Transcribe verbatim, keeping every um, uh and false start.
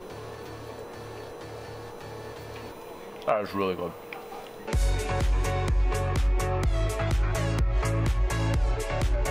That was really good.